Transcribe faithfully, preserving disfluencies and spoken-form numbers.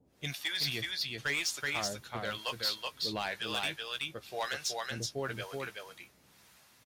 Enthusiasts, Enthusiasts praise the praise cars, the cars for, their looks, for their looks, reliability, reliability performance, performance, and affordability. affordability.